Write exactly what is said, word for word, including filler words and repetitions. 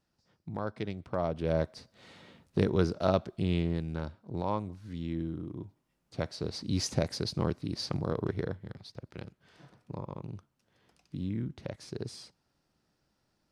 marketing project that was up in Longview, Texas, East Texas, Northeast, somewhere over here. Here, let's type it in. Longview, Texas.